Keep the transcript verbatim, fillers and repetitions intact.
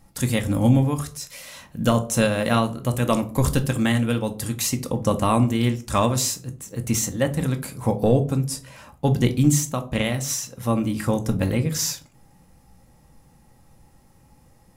terug hernomen wordt, dat, uh, ja, dat er dan op korte termijn wel wat druk zit op dat aandeel. Trouwens, het, het is letterlijk geopend op de instapprijs van die grote beleggers.